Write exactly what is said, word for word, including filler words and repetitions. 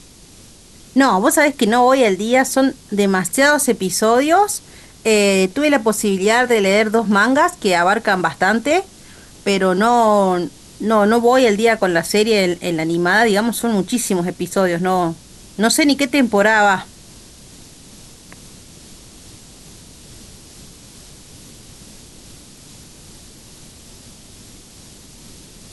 No, vos sabés que no voy al día, son demasiados episodios. Eh, tuve la posibilidad de leer dos mangas que abarcan bastante, pero no, no, no voy al día con la serie en, en la animada, digamos, son muchísimos episodios, no, no sé ni qué temporada va.